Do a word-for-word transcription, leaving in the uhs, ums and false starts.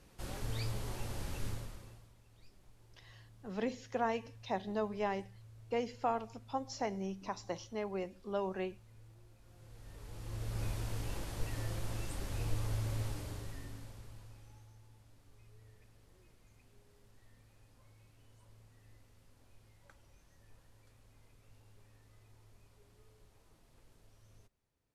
Frithgraig Cernywiaid Geuffordd Pontsenni Castellnewydd Lowri.